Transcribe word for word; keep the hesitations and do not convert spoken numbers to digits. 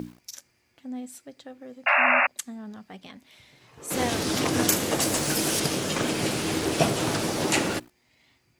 Can I switch over the camera? I don't know if I can. So,